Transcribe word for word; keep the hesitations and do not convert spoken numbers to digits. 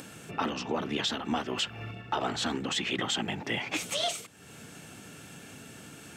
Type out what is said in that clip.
a los guardias armados avanzando sigilosamente. ¡Sí!